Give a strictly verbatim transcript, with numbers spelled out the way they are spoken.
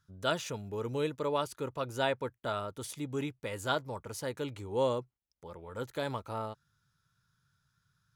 एकदां शंबर मैल प्रवास करपाक जाय पडटा तसली बरी पेजाद मोटारसायकल घेवप परवडत काय म्हाका?